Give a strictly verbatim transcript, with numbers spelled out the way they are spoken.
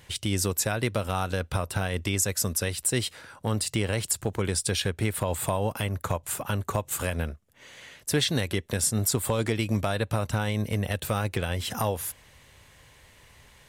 Die sozialliberale Partei D sechsundsechzig und die rechtspopulistische P V V ein Kopf-an-Kopf-Rennen. Zwischenergebnissen zufolge liegen beide Parteien in etwa gleich auf.